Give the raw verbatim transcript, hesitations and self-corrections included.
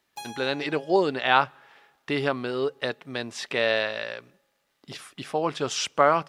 Men blandt andet et af rådene er det her med, at man skal, i, i forhold til at spørge